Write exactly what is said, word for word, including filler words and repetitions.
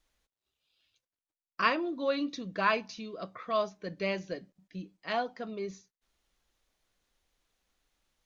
I'm going to guide you across the desert, the alchemist